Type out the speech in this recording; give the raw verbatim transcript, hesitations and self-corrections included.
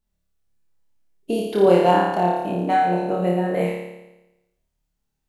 Y tu edad también, las dos edades